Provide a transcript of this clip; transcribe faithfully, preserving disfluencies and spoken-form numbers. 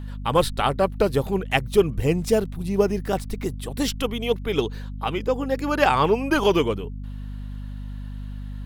আমার স্টার্টআপটা যখন একজন ভেঞ্চার পুঁজিবাদীর কাছ থেকে যথেষ্ট বিনিয়োগ পেল, আমি তখন একেবারে আনন্দে গদগদ।